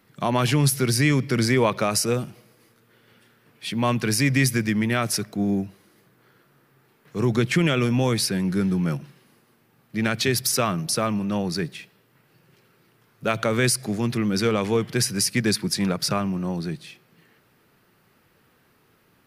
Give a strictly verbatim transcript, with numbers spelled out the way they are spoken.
Am ajuns târziu, târziu acasă și m-am trezit dis de dimineață cu rugăciunea lui Moise în gândul meu. Din acest psalm, psalmul nouăzeci. Dacă aveți cuvântul lui Dumnezeu la voi, puteți să deschideți puțin la psalmul nouăzeci.